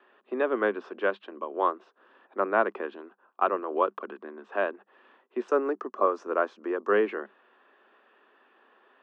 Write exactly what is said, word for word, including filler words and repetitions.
He never made a suggestion but once, and on that occasion, I don't know what put it in his head, he suddenly proposed that I should be a brazier.